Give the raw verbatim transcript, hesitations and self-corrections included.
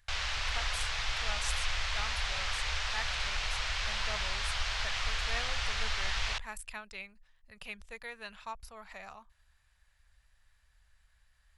cuts, thrusts, downstrokes, backstrokes, and doubles that Cottrell delivered were past counting and came thicker than hops or hail.